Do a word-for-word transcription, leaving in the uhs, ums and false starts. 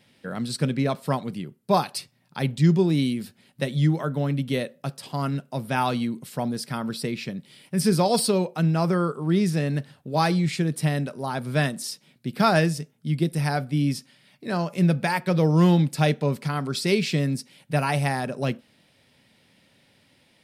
I'm just going to be upfront with you. But I do believe that you are going to get a ton of value from this conversation. And this is also another reason why you should attend live events, because you get to have these, you know, in the back of the room type of conversations that I had, like